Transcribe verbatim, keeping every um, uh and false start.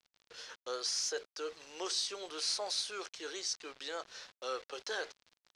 euh, cette motion de censure qui risque bien euh, peut-être